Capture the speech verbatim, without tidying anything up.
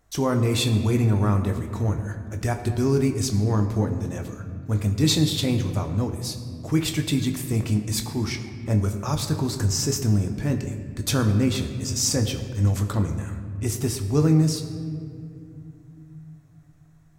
To our nation waiting around every corner, adaptability is more important than ever. When conditions change without notice, quick strategic thinking is crucial. And with obstacles consistently impending, determination is essential in overcoming them. It's this willingness